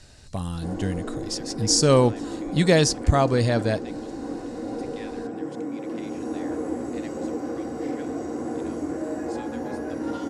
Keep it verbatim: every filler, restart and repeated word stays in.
bond during a crisis. And so you guys probably have that.